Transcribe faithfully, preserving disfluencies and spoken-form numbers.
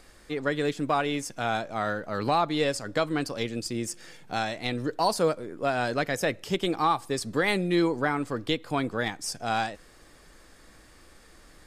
Regulation bodies, uh, our, our lobbyists, our governmental agencies, uh, and also, uh, like I said, kicking off this brand new round for Gitcoin grants. Uh,